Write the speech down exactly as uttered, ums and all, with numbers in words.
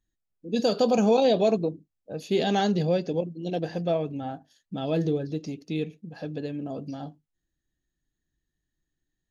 ودي تعتبر هواية برضه. في أنا عندي هوايتي برضه، إن أنا بحب أقعد مع مع والدي ووالدتي كتير، بحب دايما أقعد معاهم.